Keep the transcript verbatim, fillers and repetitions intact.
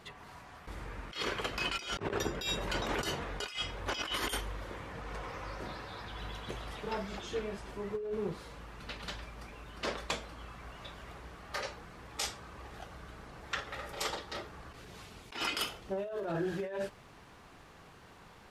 Sprawdzić, czy jest w ogóle luz. Dobra, nie jest.